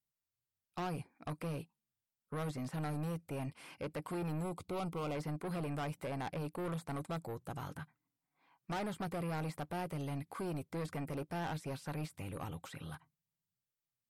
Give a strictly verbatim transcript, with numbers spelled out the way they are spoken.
Ai, okei. Roisin sanoi miettien, että Queenie Mook tuonpuoleisen puhelinvaihteena ei kuulostanut vakuuttavalta. Mainosmateriaalista päätellen Queenie työskenteli pääasiassa risteilyaluksilla.